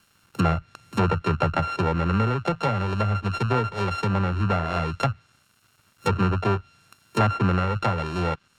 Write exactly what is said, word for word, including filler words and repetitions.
me muutettiin takaisin Suomeen, niin meillä oli koko ajan ollut vähän, että se voisi olla semmoinen hyvä aika. Että niin kun lapsi menee ekalle luo,